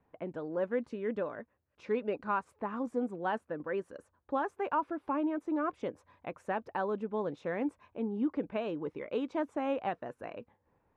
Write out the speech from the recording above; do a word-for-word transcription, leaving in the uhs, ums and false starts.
and delivered to your door. Treatment costs thousands less than braces. Plus, they offer financing options, accept eligible insurance, and you can pay with your H S A F S A.